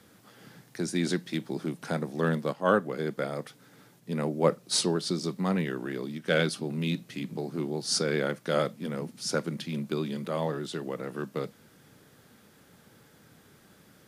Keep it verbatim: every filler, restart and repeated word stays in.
because these are people who've kind of learned the hard way about, you know, what sources of money are real. You guys will meet people who will say, I've got, you know, seventeen billion dollars or whatever, but